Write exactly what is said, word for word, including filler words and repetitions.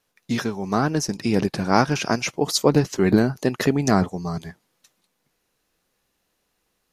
Ihre Romane sind eher literarisch anspruchsvolle Thriller denn Kriminalromane.